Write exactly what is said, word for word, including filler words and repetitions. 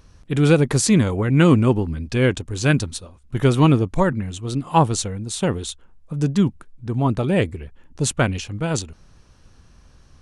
It was at a casino where no nobleman dared to present himself, because one of the partners was an officer in the service of the Duke de Montalegre, the Spanish ambassador.